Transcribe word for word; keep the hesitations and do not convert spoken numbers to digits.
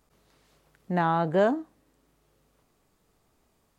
नाग,